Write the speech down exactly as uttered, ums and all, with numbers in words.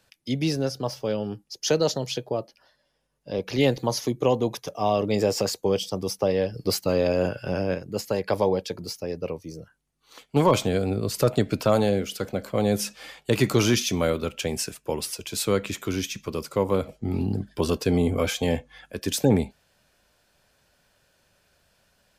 i biznes ma swoją sprzedaż na przykład, klient ma swój produkt, a organizacja społeczna dostaje, dostaje, dostaje kawałeczek, dostaje darowiznę. No właśnie, ostatnie pytanie już tak na koniec. Jakie korzyści mają darczyńcy w Polsce? Czy są jakieś korzyści podatkowe poza tymi właśnie etycznymi?